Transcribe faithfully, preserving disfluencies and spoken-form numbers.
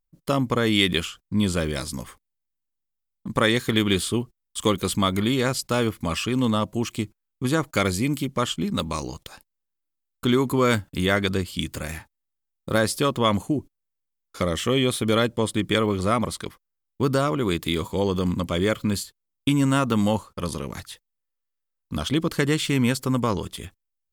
Там проедешь, не завязнув. Проехали в лесу, сколько смогли, и, оставив машину на опушке, взяв корзинки, пошли на болото. Клюква — ягода хитрая. Растет в мху. Хорошо ее собирать после первых заморозков. Выдавливает ее холодом на поверхность, и не надо мох разрывать. Нашли подходящее место на болоте.